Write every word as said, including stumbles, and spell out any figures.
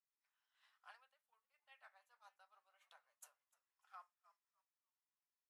आणि मग ते फोडणीत नाही टाकायचं, भाताबरोबरच टाकायचं. हा